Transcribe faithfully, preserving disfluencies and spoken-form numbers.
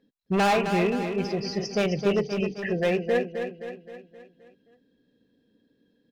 Naidu is a sustainability curator.